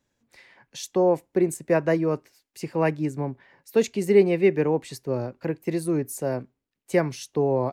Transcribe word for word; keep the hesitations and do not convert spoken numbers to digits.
что, в принципе, отдает психологизмом. С точки зрения Вебера общество характеризуется тем, что